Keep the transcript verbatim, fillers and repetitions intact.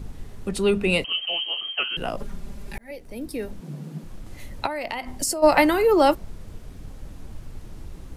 which looping it out. All right, thank you. All right, I, so I know you love